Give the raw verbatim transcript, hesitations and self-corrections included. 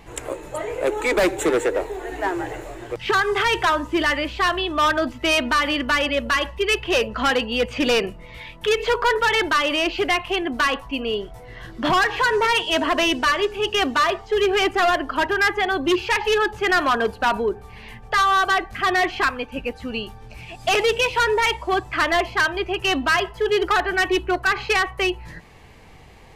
কি বাইক ছিল সেটা? সন্ধ্যায় কাউন্সিলরের স্বামী মনোজ দে বাড়ির বাইরে বাইকটি রেখে ঘরে গিয়েছিলেন। কিছুক্ষণ পরে বাইরে এসে দেখেন বাইকটি নেই। ভর সন্ধ্যায় এভাবেই বাড়ি থেকে বাইক চুরি হয়ে যাওয়ার ঘটনা যেন বিশ্বাসই হচ্ছে না মনোজ বাবুর, তাও আবার থানার সামনে থেকে চুরি। এদিকে সন্ধ্যায় খোদ থানার সামনে থেকে বাইক চুরির ঘটনাটি প্রকাশ্যে আসতেই